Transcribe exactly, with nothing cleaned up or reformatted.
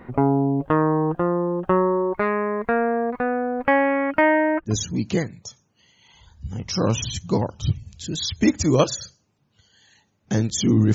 this weekend. I trust God to speak to us and to